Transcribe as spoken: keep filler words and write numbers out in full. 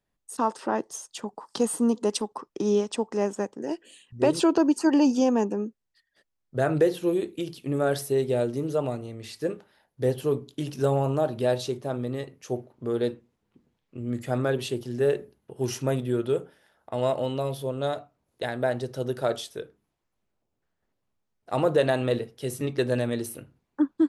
Salt fries çok kesinlikle çok iyi, çok lezzetli. Benim Betro'da bir türlü yiyemedim. Ben Betro'yu ilk üniversiteye geldiğim zaman yemiştim. Betro ilk zamanlar gerçekten beni çok böyle mükemmel bir şekilde hoşuma gidiyordu. Ama ondan sonra yani bence tadı kaçtı. Ama denenmeli. Kesinlikle denemelisin.